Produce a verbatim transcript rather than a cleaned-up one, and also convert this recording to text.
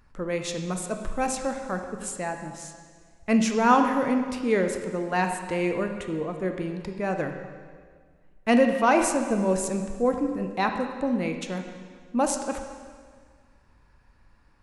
Paraitia must oppress her heart with sadness, and drown her in tears for the last day or two of their being together. And advice of the most important and applicable nature must of